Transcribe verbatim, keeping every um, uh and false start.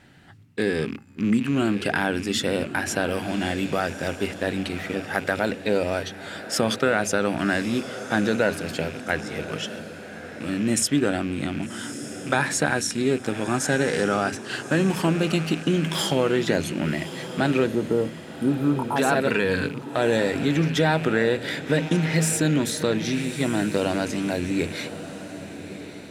میدونم که ارزش اثر هنری باید در بهترین کیفیت حداقل ارائه‌اش ساخت اثر هنری پنجاه درصد شاید قضیه باشه، نسبی دارم میگم، بحث اصلی اتفاقا سر ارائه است. ولی میخوام بگم که این خارج از اونه، من راجع به یه جور جبره، آره یه جور جبره و این حس نوستالژیکی که من دارم از این قضیه